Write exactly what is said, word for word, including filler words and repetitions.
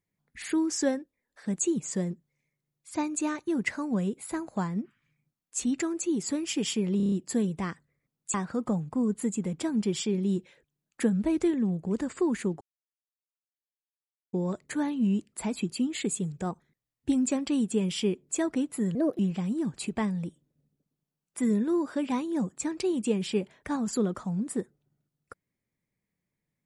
叔孙和季孙，三家又称为三桓。其中季孙氏势力最大，假和巩固自己的政治势力，准备对鲁国的附属国颛臾采取军事行动，并将这件事交给子路与冉有去办理。子路和冉有将这件事告诉了孔子。